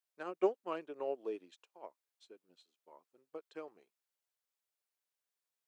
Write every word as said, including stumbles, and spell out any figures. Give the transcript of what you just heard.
"Now, don't mind an old lady's talk," said Missus Boffin, "but tell me,